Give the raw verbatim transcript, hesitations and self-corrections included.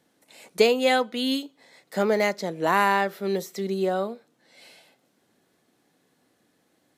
Danielle B, coming at you live from the studio.